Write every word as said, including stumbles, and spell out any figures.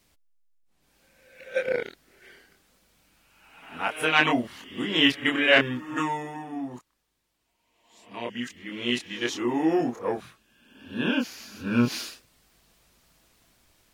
Matsananu, Luis Dublem, no. Snobby, Luis, did a so.